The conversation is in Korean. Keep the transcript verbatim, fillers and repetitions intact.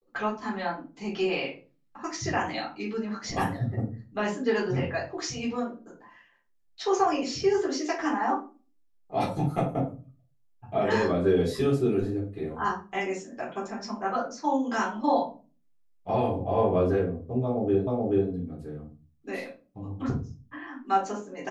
그렇다면 되게 확실하네요. 이분이 확실하네요. 네. 말씀드려도 네. 될까요? 혹시 이분 초성이 시옷으로 시작하나요? 아, 아, 네, 맞아요. 시옷으로 시작해요. 아, 알겠습니다. 그렇다면 정답은 송강호. 아, 아, 맞아요. 송강호 배, 송강호 배우님 맞아요. 네, 어, 맞췄습니다.